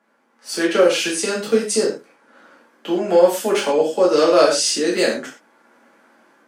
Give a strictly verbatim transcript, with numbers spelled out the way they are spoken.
随着时间推进，毒魔复仇获得了邪典